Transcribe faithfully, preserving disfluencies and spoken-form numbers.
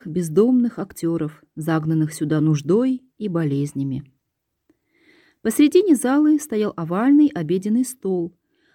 бездомных актеров, загнанных сюда нуждой и болезнями. Посредине залы стоял овальный обеденный стол,